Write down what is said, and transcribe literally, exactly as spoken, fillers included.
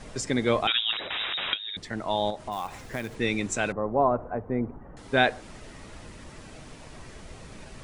just going to go turn all off kind of thing inside of our wallet. I think that